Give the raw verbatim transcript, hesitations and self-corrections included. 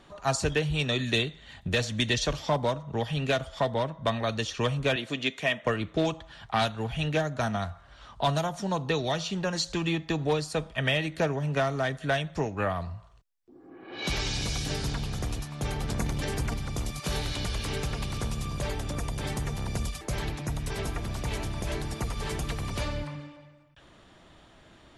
আছে হিনইলে দেশ বিদেশের খবর রোহিঙ্গার খবর বাংলাদেশ রোহিঙ্গা রিফিউজি ক্যাম্পের report R Rohingya Gaana অনারা ফোনদে Washington studio to voice of America Rohingya lifeline programme